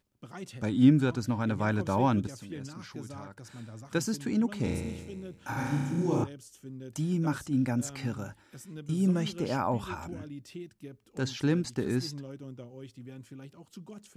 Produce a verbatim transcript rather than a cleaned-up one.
Bei ihm wird es noch eine Weile dauern bis zum ersten Schultag. Das ist für ihn okay. Die Uhr, die macht ihn ganz kirre. Die möchte er auch haben. Das Schlimmste ist,